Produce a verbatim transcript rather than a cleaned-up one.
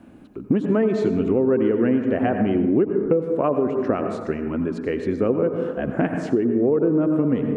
Miss Mason has already arranged to have me whip her father's trout stream when this case is over, and that's reward enough for me.